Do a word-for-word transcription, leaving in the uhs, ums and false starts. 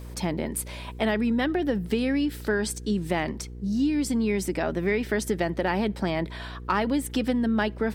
attendance. And I remember the very first event, years and years ago, the very first event that I had planned, I was given the microphone